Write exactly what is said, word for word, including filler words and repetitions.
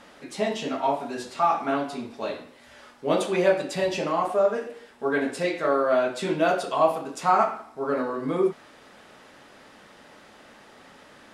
tension off of this top mounting plate. Once we have the tension off of it, we're going to take our uh, two nuts off of the top. We're going to remove